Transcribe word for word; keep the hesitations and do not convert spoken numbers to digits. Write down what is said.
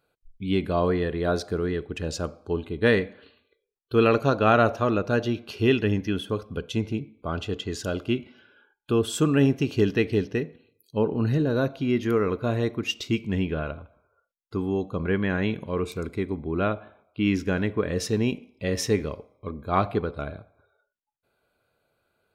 یہ گاؤ یا ریاض کرو یا کچھ ایسا بول کے گئے. تو لڑکا گا رہا تھا اور لتا جی کھیل رہی تھی، اس وقت بچی تھیں پانچ یا چھ سال کی، تو سن رہی تھی کھیلتے کھیلتے، اور انہیں لگا کہ یہ جو لڑکا ہے کچھ ٹھیک نہیں گا رہا. تو وہ کمرے میں آئیں اور اس لڑکے کو بولا کہ اس گانے کو ایسے نہیں ایسے گاؤ، اور گا کے بتایا.